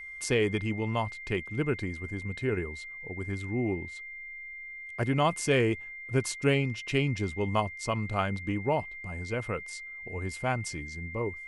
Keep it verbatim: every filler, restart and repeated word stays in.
say that he will not take liberties with his materials or with his rules. I do not say that strange changes will not sometimes be wrought by his efforts or his fancies in both.